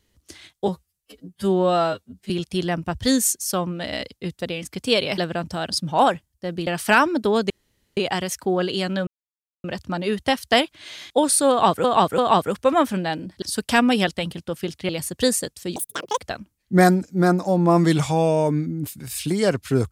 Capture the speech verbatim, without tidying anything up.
och då vill tillämpa pris som utvärderingskriterie. Leverantören som har det bilder fram då det är R S K eller E-numret man är ute efter. Och så avro, avro, avropar man från den, så kan man helt enkelt då filtrera priset för just den. Men, men om man vill ha fler produkter